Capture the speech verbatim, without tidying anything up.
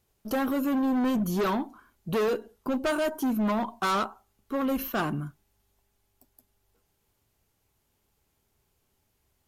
un revenu médian de comparativement à pour les femmes.